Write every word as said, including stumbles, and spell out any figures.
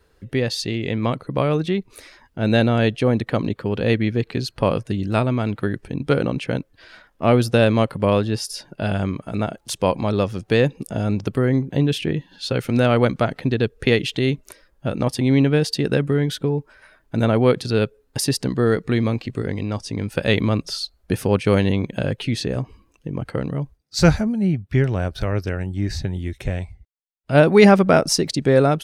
BSc in microbiology. And then I joined a company called A B Vickers, part of the Lallemand Group in Burton-on-Trent. I was their microbiologist, um, and that sparked my love of beer and the brewing industry. So from there, I went back and did a PhD at Nottingham University at their brewing school. And then I worked as an assistant brewer at Blue Monkey Brewing in Nottingham for eight months before joining uh, Q C L in my current role. So how many beer labs are there in use in the U K? Uh, we have about sixty beer labs.